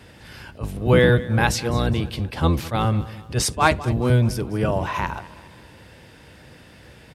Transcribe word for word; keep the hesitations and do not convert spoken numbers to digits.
of where masculinity can come from despite the wounds that we all have.